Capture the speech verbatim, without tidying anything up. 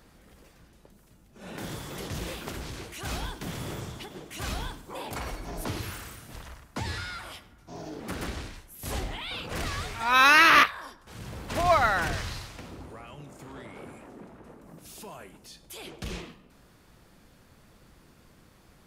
Ah! Poor! Round three. Fight.